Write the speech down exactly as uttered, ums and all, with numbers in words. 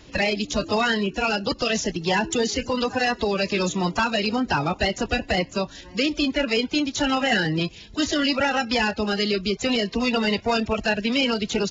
Tra i diciotto anni, tra la dottoressa di ghiaccio e il secondo creatore che lo smontava e rimontava pezzo per pezzo. venti interventi in diciannove anni. Questo è un libro arrabbiato, ma delle obiezioni altrui non me ne può importare di meno, dice lo